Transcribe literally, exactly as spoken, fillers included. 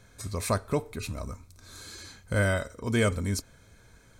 utav schackklockor som jag hade. Eh, och det är egentligen